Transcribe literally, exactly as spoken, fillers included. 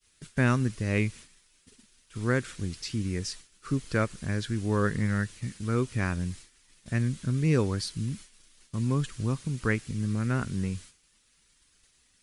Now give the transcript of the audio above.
I found the day dreadfully tedious, cooped up as we were in our low cabin, and a meal was a most welcome break in the monotony.